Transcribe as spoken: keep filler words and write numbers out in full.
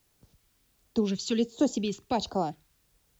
ты уже все лицо себе испачкала